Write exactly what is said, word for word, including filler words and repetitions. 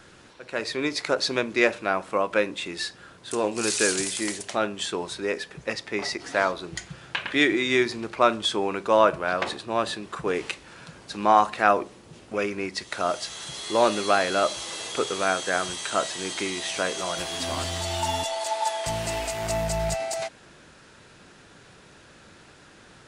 Okay, so we need to cut some M D F now for our benches. So what I'm going to do is use a plunge saw, so the S P six thousand. The beauty of using the plunge saw on a guide rails, it's nice and quick to mark out where you need to cut, line the rail up, put the rail down and cut, and it'll give you a straight line every time.